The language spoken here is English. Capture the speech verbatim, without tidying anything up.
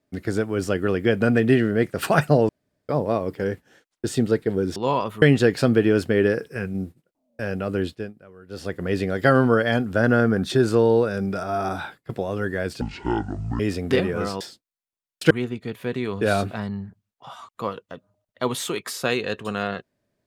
because it was like really good. Then they didn't even make the final. Oh wow, okay. It seems like it was a lot of strange. Like some videos made it and and others didn't. That were just like amazing. Like I remember Ant Venom and Chisel and uh, a couple other guys just had amazing they videos. Really good videos. Yeah. And oh god, I, I was so excited when I